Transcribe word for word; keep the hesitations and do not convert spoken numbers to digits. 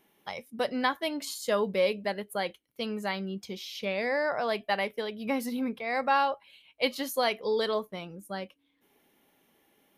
life, but nothing so big that it's like things I need to share or like that I feel like you guys don't even care about. It's just like little things like